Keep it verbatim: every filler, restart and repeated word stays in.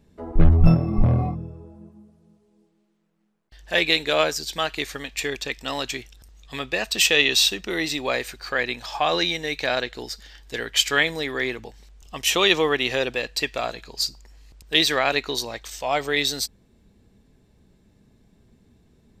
Hey again guys, it's Mark here from Matura Technology. I'm about to show you a super easy way for creating highly unique articles that are extremely readable. I'm sure you've already heard about tip articles. These are articles like five reasons